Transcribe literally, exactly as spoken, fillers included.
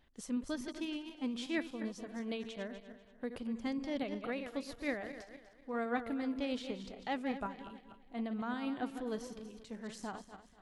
The simplicity and cheerfulness of her nature, her contented and grateful spirit, were a recommendation to everybody, and a mine of felicity to herself.